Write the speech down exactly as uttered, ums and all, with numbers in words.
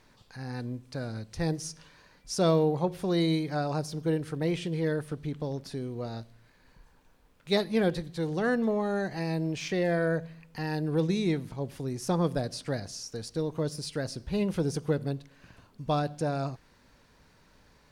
and uh, tents. So hopefully I'll have some good information here for people to uh, get, you know, to, to learn more and share and relieve, hopefully, some of that stress. There's still, of course, the stress of paying for this equipment, but uh,